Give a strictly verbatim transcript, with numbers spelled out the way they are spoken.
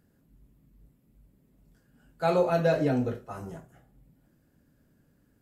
Kalau ada yang bertanya,